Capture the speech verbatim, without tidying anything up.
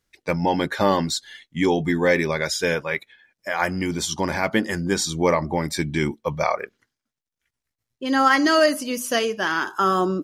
the moment comes, you'll be ready. Like I said, like I knew this was going to happen and this is what I'm going to do about it. You know, I know as you say that, um,